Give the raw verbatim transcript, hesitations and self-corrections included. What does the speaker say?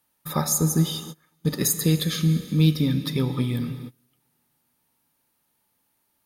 befasste sich mit ästhetischen Medientheorien.